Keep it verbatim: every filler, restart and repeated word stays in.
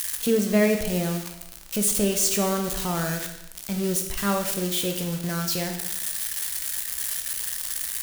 He was very pale, his face drawn with horror, and he was powerfully shaken with nausea.